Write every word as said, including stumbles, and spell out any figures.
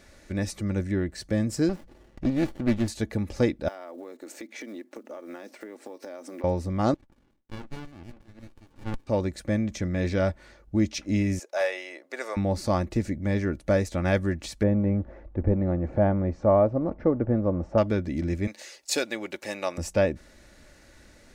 an estimate of your expenses. It used to be just a complete uh, work of fiction. You put, I don't know, three or four thousand dollars a month. Household expenditure measure, which is a bit of a more scientific measure. It's based on average spending depending on your family size. I'm not sure it depends on the suburb that you live in. It certainly would depend on the state.